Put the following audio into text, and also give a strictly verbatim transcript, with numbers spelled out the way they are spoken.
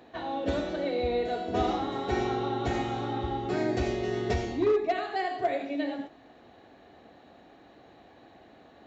You got that breaking up.